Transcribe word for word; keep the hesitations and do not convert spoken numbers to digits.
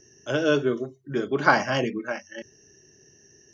เออเออเดี๋ยวกูเดี๋ยวกูถ่ายให้เดี๋ยวกูถ่ายให้